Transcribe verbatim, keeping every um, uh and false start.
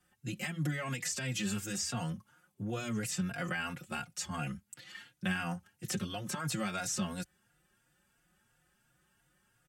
The embryonic stages of this song were written around that time. Now, it took a long time to write that song.